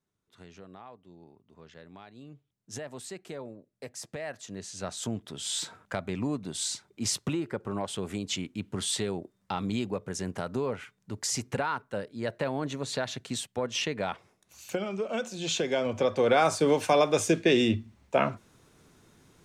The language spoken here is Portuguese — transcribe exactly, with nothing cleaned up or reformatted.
regional do, do Rogério Marinho. Zé, você que é um expert nesses assuntos cabeludos, explica para o nosso ouvinte e para o seu amigo apresentador do que se trata e até onde você acha que isso pode chegar. Fernando, antes de chegar no tratoraço, eu vou falar da C P I, tá?